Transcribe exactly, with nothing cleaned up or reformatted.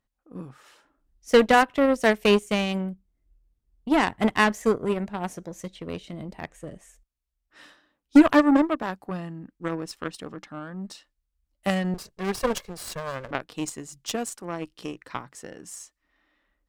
Oof. So doctors are facing, yeah, an absolutely impossible situation in Texas. You know, I remember back when Roe was first overturned, and there was so much concern about cases just like Kate Cox's.